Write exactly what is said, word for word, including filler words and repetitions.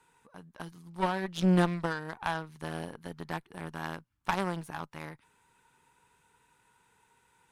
a, a large number of the the deduct or the filings out there